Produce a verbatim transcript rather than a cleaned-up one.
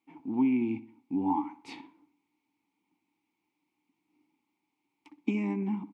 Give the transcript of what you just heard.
we want. In